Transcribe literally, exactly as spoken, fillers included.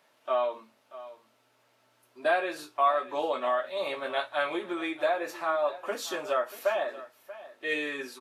Um, um, that is our goal and our aim, and, and we believe that is how Christians are fed, is